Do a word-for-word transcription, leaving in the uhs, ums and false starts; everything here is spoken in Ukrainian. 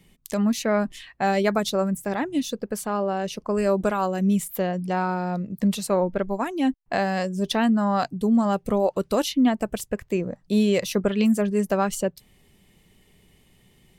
Тому що е, я бачила в Інстаграмі, що ти писала, що коли я обирала місце для тимчасового перебування, е, звичайно, думала про оточення та перспективи. І що Берлін завжди здавався